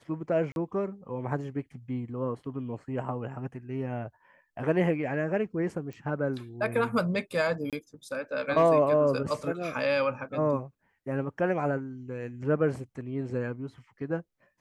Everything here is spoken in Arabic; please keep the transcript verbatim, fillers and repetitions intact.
الاسلوب بتاع الجوكر هو ما حدش بيكتب بيه، اللي هو اسلوب النصيحه والحاجات اللي هي اغاني هج- يعني اغاني كويسه مش هبل لكن و... احمد مكي عادي بيكتب ساعتها اغاني زي اه كده، اه زي بس قطر انا الحياة والحاجات دي. اه يعني بتكلم على ال- الرابرز التانيين زي ابي يوسف وكده.